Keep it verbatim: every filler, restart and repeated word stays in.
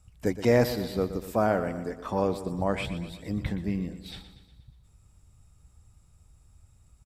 the gases of the firing that caused the Martians inconvenience.